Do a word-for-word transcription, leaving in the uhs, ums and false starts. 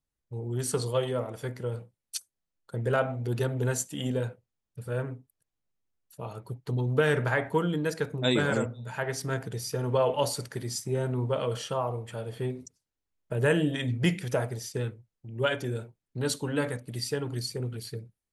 ولسه صغير على فكرة، كان بيلعب جنب ناس تقيلة، أنت فاهم. فكنت منبهر بحاجة، كل الناس كانت ايوه منبهرة ايوه. بحاجة اسمها كريستيانو بقى، وقصة كريستيانو بقى والشعر ومش عارف ايه. فده ال- البيك بتاع كريستيانو الوقت ده، الناس كلها كانت كريستيانو كريستيانو كريستيانو.